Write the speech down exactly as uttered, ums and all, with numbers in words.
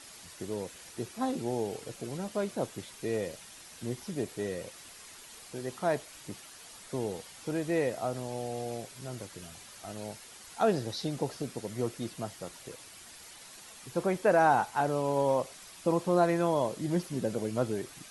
ですけど、で、最後、やっぱお腹痛くして、熱出て、それで帰ってきと、それで、あのー、なんだっけな、あの、あるじゃないですか、申告するとこ病気しましたって。そこ行ったら、あのー、その隣の医務室みたいなところにまず